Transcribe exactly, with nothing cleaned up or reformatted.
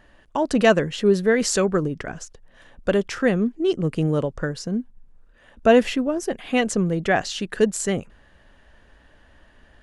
Altogether, she was very soberly dressed, but a trim, neat-looking little person. But if she wasn't handsomely dressed, she could sing.